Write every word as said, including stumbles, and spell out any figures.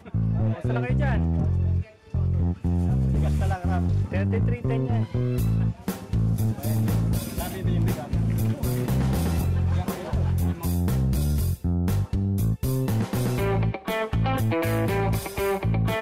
Basta na kayo dyan. Bigas na lang, Rap. thirty-three ten yan. Sabi mo yung bigas.